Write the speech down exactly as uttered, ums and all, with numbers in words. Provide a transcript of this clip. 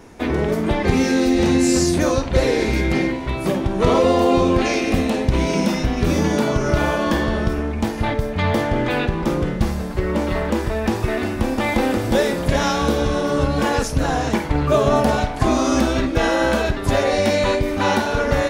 Kiss your baby from rolling in your arms. Laid down last night, but I could not take my rest.